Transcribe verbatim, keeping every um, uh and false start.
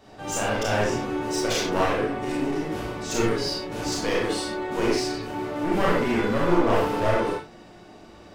sanitizing, special water if needed, service, spares, waste. We want to be your number one provider.